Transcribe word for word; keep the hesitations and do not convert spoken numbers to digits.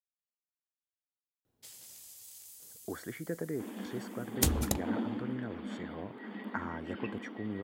Uslyšíte tedy tři skladby od Jana Antonína Lussiho a jako tečku